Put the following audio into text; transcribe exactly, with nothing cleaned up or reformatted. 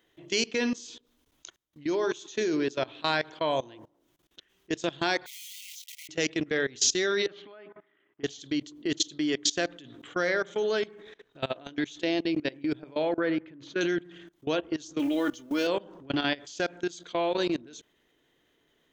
Deacons, yours too is a high calling. It's a high calling to be taken very seriously. It's to be it's to be accepted prayerfully, uh, understanding that you have already considered what is the Lord's will when I accept this calling and this